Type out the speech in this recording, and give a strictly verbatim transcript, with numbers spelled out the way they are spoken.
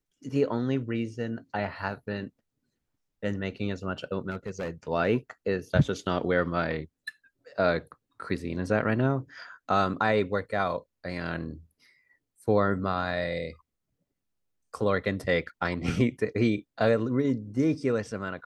The only reason I haven't been making as much oat milk as I'd like is that's just not where my uh cuisine is at right now. Um, I work out and for my caloric intake, I need to eat a ridiculous amount of